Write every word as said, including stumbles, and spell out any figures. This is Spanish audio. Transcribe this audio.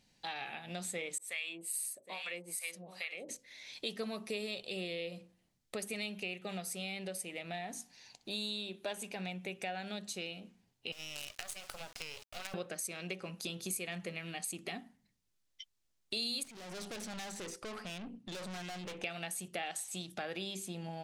a, no sé, seis hombres y seis mujeres, y como que eh, pues tienen que ir conociéndose y demás, y básicamente cada noche eh, hacen como que una votación de con quién quisieran tener una cita. Y si las dos personas se escogen, los mandan de que a una cita así padrísimo,